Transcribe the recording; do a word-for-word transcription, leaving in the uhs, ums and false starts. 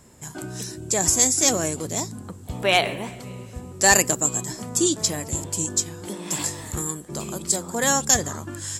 じゃあ先生は英語で Bear 誰がバカだ Teacher だよ Teacher あんたじゃあこれわかるだろ